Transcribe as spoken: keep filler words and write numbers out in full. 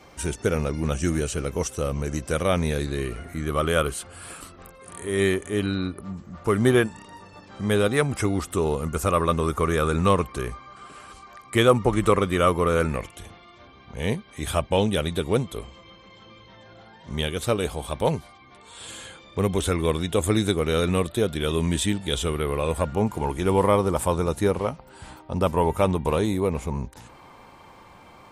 Se esperan algunas lluvias en la costa mediterránea y de, y de Baleares. Eh, el, pues miren, me daría mucho gusto empezar hablando de Corea del Norte. Queda un poquito retirado Corea del Norte, ¿eh? Y Japón ya ni te cuento. Mira que está lejos Japón. Bueno, pues el gordito feliz de Corea del Norte ha tirado un misil que ha sobrevolado Japón, como lo quiere borrar de la faz de la Tierra, anda provocando por ahí, bueno, son...